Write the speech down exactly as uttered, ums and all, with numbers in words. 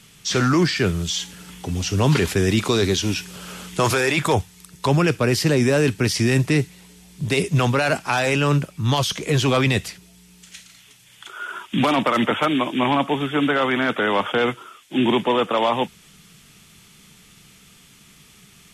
Solutions, como su nombre, Federico de Jesús. Don Federico, ¿cómo le parece la idea del presidente de nombrar a Elon Musk en su gabinete? Bueno, para empezar, no, no es una posición de gabinete, va a ser un grupo de trabajo